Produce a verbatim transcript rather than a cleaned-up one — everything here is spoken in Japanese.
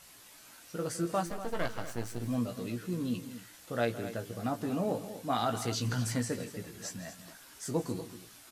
それが数パーセントぐらい発生するもんだというふうに捉えていただければなというのを、まあ、ある精神科の先生が言っててですね、すごく